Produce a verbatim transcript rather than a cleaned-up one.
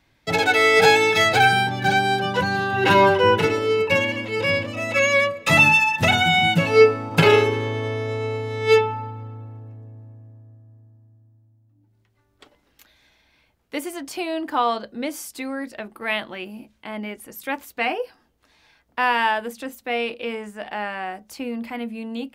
This is a tune called Miss Stewart of Grantley, and it's a Strathspey. Uh, the Strathspey is a tune kind of unique